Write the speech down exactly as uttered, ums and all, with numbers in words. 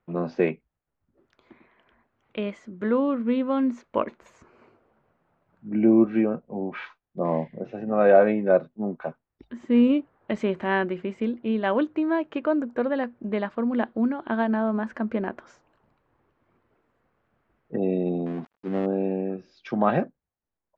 No sé. Es Blue Ribbon Sports. Blue Ribbon. Uf, no, esa sí no la voy a adivinar nunca. Sí, eh, sí, está difícil. Y la última, ¿qué conductor de la, de la Fórmula uno ha ganado más campeonatos? Eh, ¿no es Schumacher?